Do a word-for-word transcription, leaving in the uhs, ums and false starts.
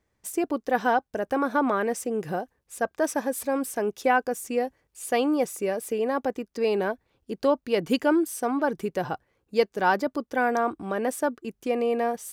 तस्य पुत्रः प्रथमः मानसिङ्घ् सप्तसहस्रं सङ्ख्याकस्य सैन्यस्य सेनापतित्वेन इतोप्यधिकं संवर्धितः, यत् राजपुत्राणां मनसब् इत्यनेन